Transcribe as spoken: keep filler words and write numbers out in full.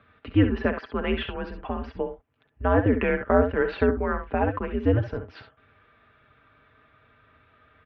To give this explanation was impossible. Neither dared Arthur assert more emphatically his innocence.